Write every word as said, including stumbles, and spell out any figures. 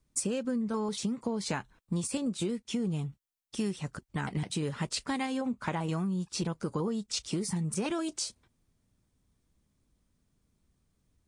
成文堂新校舎、にせんじゅうきゅうねん、きゅうななはちからよんからよんいちろくごいちきゅうさんゼロいち。